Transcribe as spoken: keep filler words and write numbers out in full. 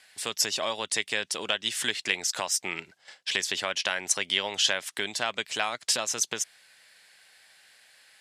vierzig-Euro-Ticket oder die Flüchtlingskosten. Schleswig-Holsteins Regierungschef Günther beklagt, dass es bis